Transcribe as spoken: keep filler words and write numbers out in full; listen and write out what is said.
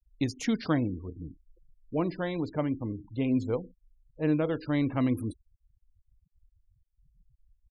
is two trains with me. One train was coming from Gainesville, and another train coming from